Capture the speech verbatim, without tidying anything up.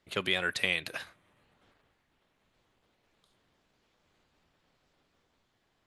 You'll be entertained.